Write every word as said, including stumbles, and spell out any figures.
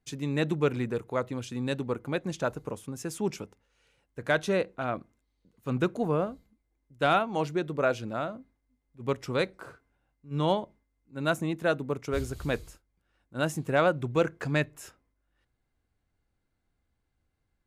един недобър лидер, когато имаш един недобър кмет, нещата просто не се случват. Така че а, Фандъкова, да, може би е добра жена, добър човек, но на нас не ни трябва добър човек за кмет. На нас ни трябва добър кмет.